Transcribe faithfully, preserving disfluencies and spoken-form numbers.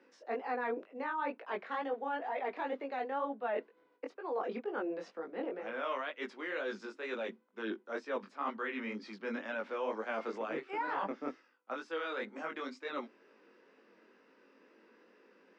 And and I now I I kind of want I, I kind of think I know, but it's been a lot. You've been on this for a minute, man. I know, right? It's weird. I was just thinking, like, the, I see all the Tom Brady memes. He's been in the N F L over half his life. Yeah. You know? I was like, man, I'm doing stand-up.